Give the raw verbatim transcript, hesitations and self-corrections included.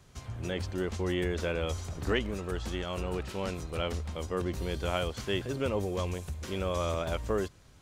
The next three or four years at a, a great university. I don't know which one, but I've, I've verbally committed to Ohio State. It's been overwhelming. You know, uh, at first,